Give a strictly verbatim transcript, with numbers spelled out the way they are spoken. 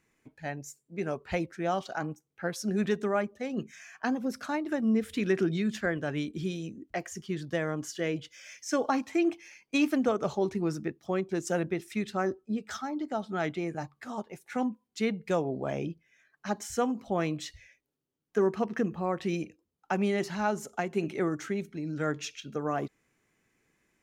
Pence, you know, patriot and person who did the right thing. And it was kind of a nifty little U-turn that he he executed there on stage. So I think even though the whole thing was a bit pointless and a bit futile, you kind of got an idea that, God, if Trump did go away, at some point, the Republican Party, I mean, it has, I think, irretrievably lurched to the right.